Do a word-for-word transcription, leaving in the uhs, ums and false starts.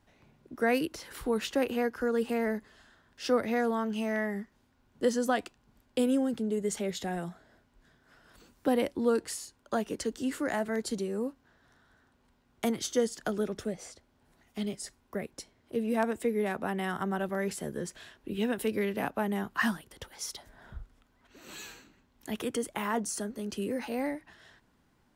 Great for straight hair, curly hair, short hair, long hair. This is like, anyone can do this hairstyle. But it looks like it took you forever to do. And it's just a little twist. And it's great. If you haven't figured it out by now, I might have already said this, but if you haven't figured it out by now, I like the twist. Like, it just adds something to your hair